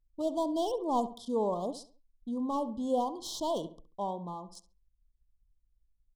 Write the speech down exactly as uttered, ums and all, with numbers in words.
With a name like yours, you might be any shape, almost.